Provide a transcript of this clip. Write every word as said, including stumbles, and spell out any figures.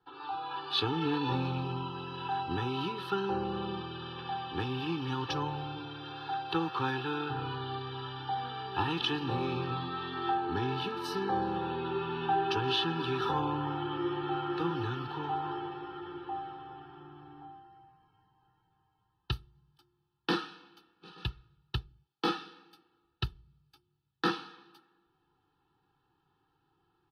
想念你每一分每一秒钟都快乐，爱着你每一次转身以后都难过。